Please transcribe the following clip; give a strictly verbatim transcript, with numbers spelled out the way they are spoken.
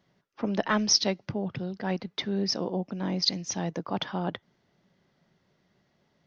From the Amsteg portal, guided tours are organised inside the Gotthard.